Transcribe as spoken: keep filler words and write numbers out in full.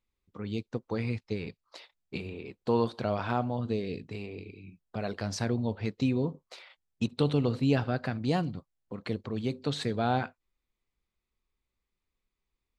proyecto, pues, este, eh, todos trabajamos de, de, para alcanzar un objetivo y todos los días va cambiando, porque el proyecto se va